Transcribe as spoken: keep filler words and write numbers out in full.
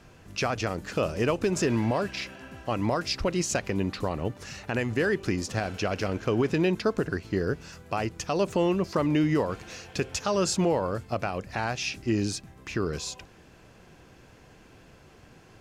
Jajangke. It opens in March, on March twenty-second in Toronto, and I'm very pleased to have Jajangke with an interpreter here by telephone from New York to tell us more about Ash is Purest.